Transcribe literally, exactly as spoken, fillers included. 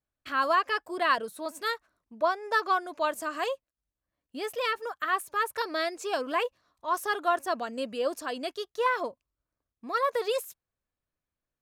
हावाका कुराहरू सोच्न बन्द गर्नुपर्छ है। यसले आफ्नो आसपासका मान्छेहरूलाई असर गर्छ भन्ने भेउ छैन कि क्या हो? मलाई त रिस